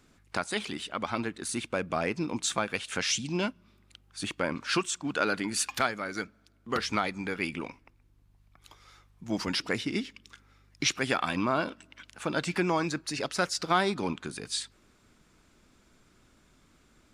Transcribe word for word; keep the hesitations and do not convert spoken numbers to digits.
Tatsächlich aber handelt es sich bei beiden um zwei recht verschiedene, sich beim Schutzgut allerdings teilweise überschneidende Regelungen. Wovon spreche ich? Ich spreche einmal von Artikel neunundsiebzig Absatz drei Grundgesetz.